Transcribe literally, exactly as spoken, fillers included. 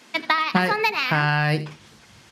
絶対遊んでね。はい。